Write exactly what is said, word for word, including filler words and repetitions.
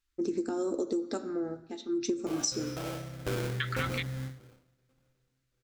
identificado o te gusta como que haya mucha información? Yo creo que